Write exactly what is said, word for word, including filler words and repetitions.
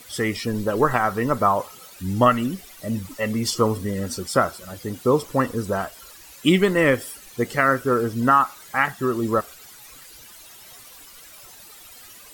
conversation that we're having about money and, and these films being a success. And I think Phil's point is that even if the character is not accurately represented,